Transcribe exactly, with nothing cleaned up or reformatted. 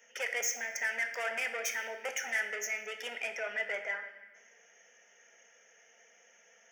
که قسمتمه قانع باشم و بتونم به زندگیم ادامه بدم.